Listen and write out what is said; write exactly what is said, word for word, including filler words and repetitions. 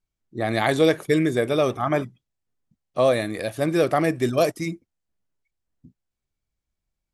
يعني عايز اقول لك فيلم زي ده لو اتعمل، اه يعني الافلام دي لو اتعملت دلوقتي.